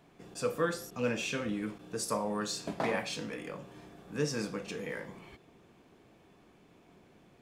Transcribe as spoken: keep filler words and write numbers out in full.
So first, I'm going to show you the Star Wars reaction video. This is what you're hearing.